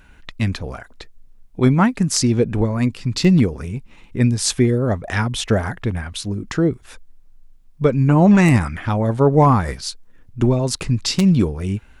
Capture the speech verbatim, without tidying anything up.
intellect. We might conceive it dwelling continually in the sphere of abstract and absolute truth. But no man, however wise, dwells continually